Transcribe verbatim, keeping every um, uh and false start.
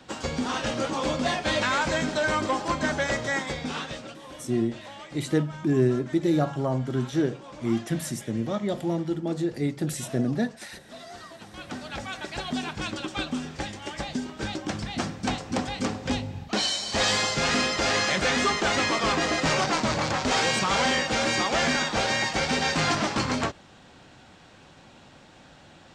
İşte e, bir de yapılandırıcı eğitim sistemi var. Yapılandırmacı eğitim sisteminde